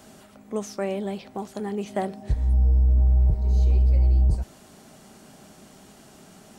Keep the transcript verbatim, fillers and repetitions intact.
Love really, more than anything.